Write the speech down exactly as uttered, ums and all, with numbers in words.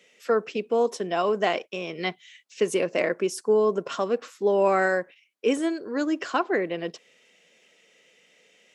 for people to know that in physiotherapy school, the pelvic floor isn't really covered in a